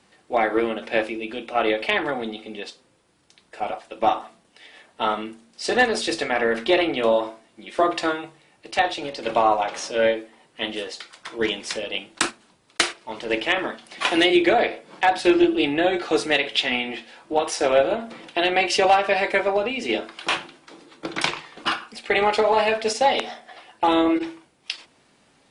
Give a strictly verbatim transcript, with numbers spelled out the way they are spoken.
Why ruin a perfectly good Patio camera when you can just cut off the bar? Um, so then it's just a matter of getting your new frog tongue, attaching it to the bar like so, and just reinserting onto the camera. And there you go. Absolutely no cosmetic change whatsoever, and it makes your life a heck of a lot easier. That's pretty much all I have to say. Um,